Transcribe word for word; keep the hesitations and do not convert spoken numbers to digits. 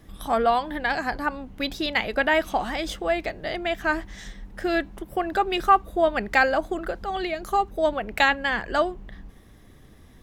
ขอร้องเถอะนะคะทำวิธีไหนก็ได้ขอให้ช่วยกันได้ไหมคะคือคุณก็มีครอบครัวเหมือนกันแล้วคุณก็ต้องเลี้ยงครอบครัวเหมือนกันน่ะแล้ว